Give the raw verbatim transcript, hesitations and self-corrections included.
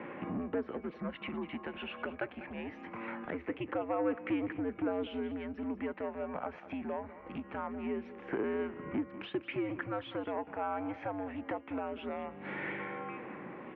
bez obecności ludzi, także szukam takich miejsc. A jest taki kawałek piękny plaży między Lubiatowem a Stilo i tam jest, jest przepiękna, szeroka, niesamowita plaża.